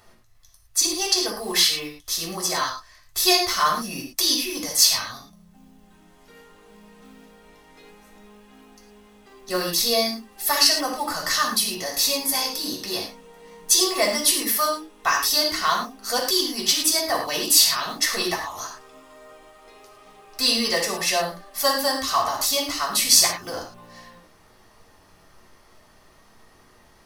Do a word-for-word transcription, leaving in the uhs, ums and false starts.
今天这个故事题目叫《天堂与地狱的墙》。有一天，发生了不可抗拒的天灾地变，惊人的飓风把天堂和地狱之间的围墙吹倒了。地狱的众生纷纷跑到天堂去享乐，